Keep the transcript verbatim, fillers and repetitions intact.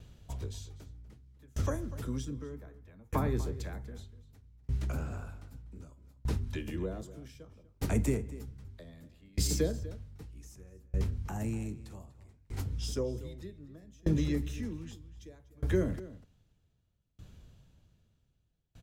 This. Did Frank Gusenberg identify his attackers? Uh, no. Did you ask who shot him? I did. And he said? He said, I ain't talking. So he didn't mention the accused, Jack McGurn.